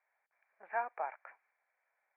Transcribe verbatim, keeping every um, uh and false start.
Зоопарк.